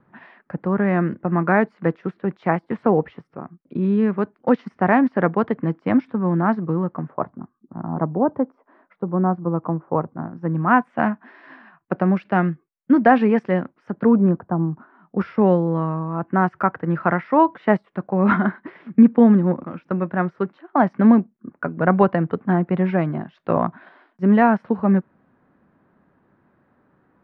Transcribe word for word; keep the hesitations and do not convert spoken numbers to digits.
которые помогают себя чувствовать частью сообщества. И вот очень стараемся работать над тем, чтобы у нас было комфортно работать, чтобы у нас было комфортно заниматься, потому что, ну, даже если сотрудник там ушел от нас как-то нехорошо, к счастью, такого не помню, чтобы прям случалось, но мы как бы работаем тут на опережение, что земля слухами